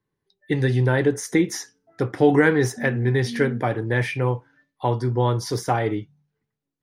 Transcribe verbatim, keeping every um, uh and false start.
In the United States, the program is administered by the National Audubon Society.